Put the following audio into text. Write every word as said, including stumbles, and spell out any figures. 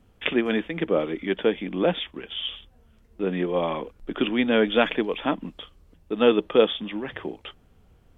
Actually, when you think about it, you're taking less risks than you are, because we know exactly what's happened. They know the person's record.